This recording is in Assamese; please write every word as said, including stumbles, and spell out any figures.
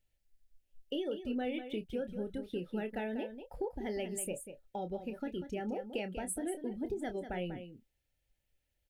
এই অতিমাৰীৰ তৃতীয় ঢৌটো শেষ হোৱাৰ কাৰণে খুব ভাল লাগিছে। অৱশেষত এতিয়া মই কেম্পাছলৈ উভতি যাব পাৰিম।